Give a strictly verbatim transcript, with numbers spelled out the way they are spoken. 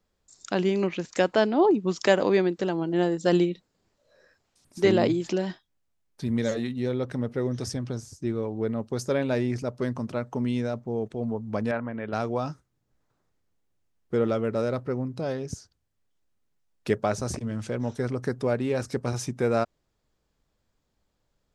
alguien nos rescata, ¿no? Y buscar obviamente la manera de salir de la Sí, isla. sí, mira, yo, yo lo que me pregunto siempre es, digo, bueno, puedo estar en la isla, puedo encontrar comida, puedo, puedo bañarme en el agua, pero la verdadera pregunta es, ¿qué pasa si me enfermo? ¿Qué es lo que tú harías? ¿Qué pasa si te da